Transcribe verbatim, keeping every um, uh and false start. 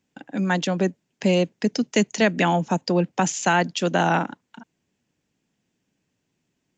Immagino pe pe per tutte e tre abbiamo fatto quel passaggio da